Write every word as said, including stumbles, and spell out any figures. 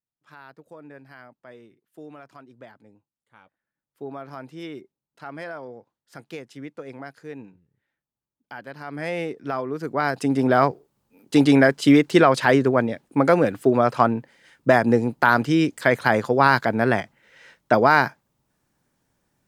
พาทุกคนเดินทางไปฟูลมาราธอนอีกแบบนึงครับฟูลมาราธอนที่ทำให้เราสังเกตชีวิตตัวเองมากขึ้นอาจจะทำให้เรารู้สึกว่าจริงๆแล้วจริงๆแล้วชีวิตที่เราใช้อยู่ทุกวันเนี่ยมันก็เหมือนฟูลมาราธอนแบบนึงตามที่ใครๆเขาว่ากันนั่นแหละแต่ว่า